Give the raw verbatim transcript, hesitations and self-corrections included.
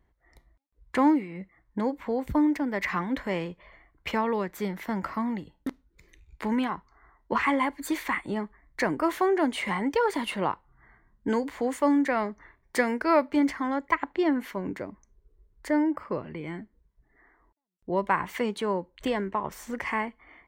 终于，奴仆风筝的长腿飘落进粪坑里。不妙，我还来不及反应，整个风筝全掉下去了。奴仆风筝整个变成了大便风筝，真可怜。我把废旧电报撕开，